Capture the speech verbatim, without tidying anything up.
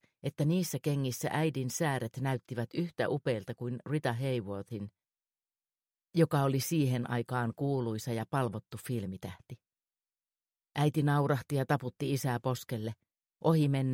että niissä kengissä äidin sääret näyttivät yhtä upeilta kuin Rita Hayworthin, joka oli siihen aikaan kuuluisa ja palvottu filmitähti. Äiti naurahti ja taputti isää poskelle, ohi menne